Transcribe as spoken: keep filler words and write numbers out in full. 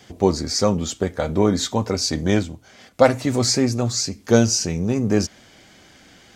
oposição dos pecadores contra si mesmo, para que vocês não se cansem nem desanimem.